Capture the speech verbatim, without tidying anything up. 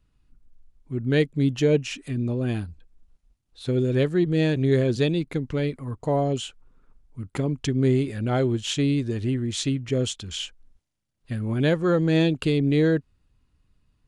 would make me judge in the land, so that every man who has any complaint or cause would come to me, and I would see that he received justice. And whenever a man came near